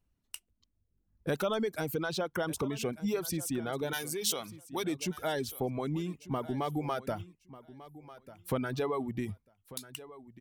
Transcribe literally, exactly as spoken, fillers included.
Economic and Financial Crimes Commission (E F C C) na organization where they chook eyes for money magu magu matter for Nigeria we dey.